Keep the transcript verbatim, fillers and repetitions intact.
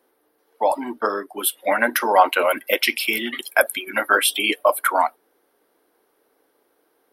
Rottenberg was born in Toronto and educated at the University of Toronto.